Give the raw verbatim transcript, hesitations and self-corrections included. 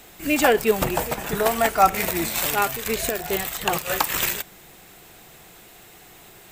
नहीं चढ़ती होंगी? किलो में काफ़ी पीस काफ़ी पीस चढ़ते हैं। अच्छा